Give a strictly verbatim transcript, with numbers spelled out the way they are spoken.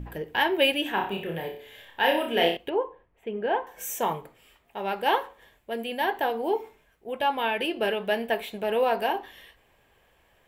I am very happy tonight. I would like to sing a song. ಅವಾಗ ಒಂದಿನ ತಾವು ಊಟ ಮಾಡಿ ಬರೋ ಬಂದ ತಕ್ಷಣ ಬರುವಾಗ